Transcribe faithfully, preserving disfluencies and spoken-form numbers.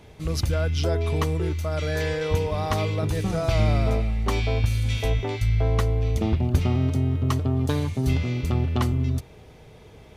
in spiaggia con il pareo alla mia età.